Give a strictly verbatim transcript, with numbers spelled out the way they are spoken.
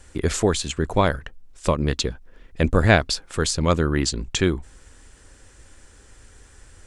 if force is required, thought Mitya, and perhaps for some other reason too.